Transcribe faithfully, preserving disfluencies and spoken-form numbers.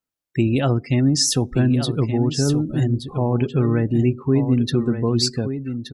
The alchemist opened a bottle and poured a red liquid into the bowl's cup.